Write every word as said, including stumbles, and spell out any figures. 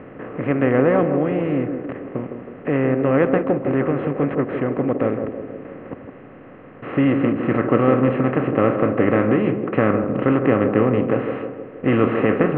En general era muy... Eh, no era tan complejo en su construcción como tal. Sí, sí, sí recuerdo haberme hecho una casita bastante grande y quedan relativamente bonitas. Y los jefes